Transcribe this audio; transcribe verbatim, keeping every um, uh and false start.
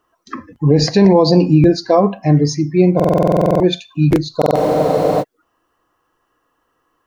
Weston was an Eagle Scout and recipient of the Distinguished Eagle Scout Award.